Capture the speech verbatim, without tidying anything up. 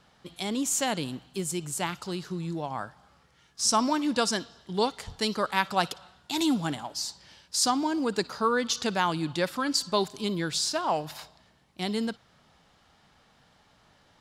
in any setting is exactly who you are. Someone who doesn't look, think, or act like anyone else. Someone with the courage to value difference, both in yourself and in the